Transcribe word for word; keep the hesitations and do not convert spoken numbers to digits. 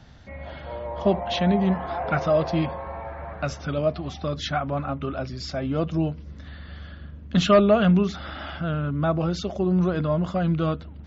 خب شنیدیم قطعاتی از تلاوت استاد شعبان عبدالعزیز صیاد رو. انشاءالله امروز مباحث خودمون رو ادامه خواهیم داد.